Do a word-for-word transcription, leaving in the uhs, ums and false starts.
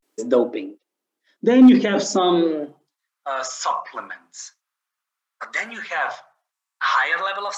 doping. Then you have some uh, supplements. But then you have higher level of